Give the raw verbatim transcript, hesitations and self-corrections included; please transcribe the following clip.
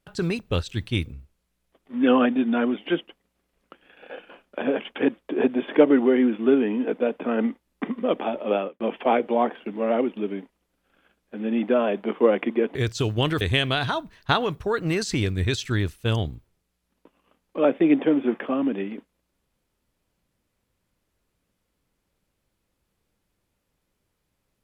to meet Buster Keaton? No, I didn't. I was just I had, had discovered where he was living at that time, about, about about five blocks from where I was living, and then he died before I could get there. It's a wonder to him. How how important is he in the history of film? Well, I think in terms of comedy,